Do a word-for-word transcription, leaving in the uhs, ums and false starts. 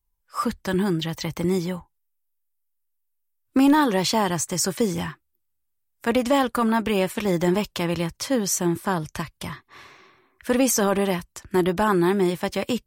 sjuttonhundratrettionio. Min allra käraste Sofia, för ditt välkomna brev förliden vecka vill jag tusenfalt tacka. Förvisso har du rätt när du bannar mig för att jag icke